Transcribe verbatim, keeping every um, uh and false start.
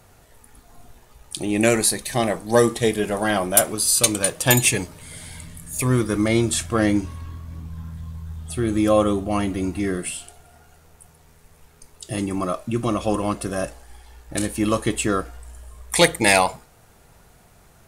And you notice it kind of rotated around. That was some of that tension through the mainspring, through the auto winding gears. And you want to you want to hold on to that. And if you look at your click now,